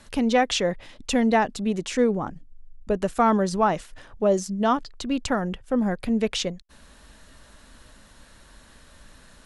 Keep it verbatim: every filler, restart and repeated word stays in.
conjecture turned out to be the true one, but the farmer's wife was not to be turned from her conviction.